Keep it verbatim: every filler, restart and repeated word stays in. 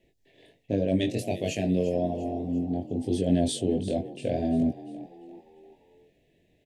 Cioè, veramente sta facendo una confusione assurda. Cioè,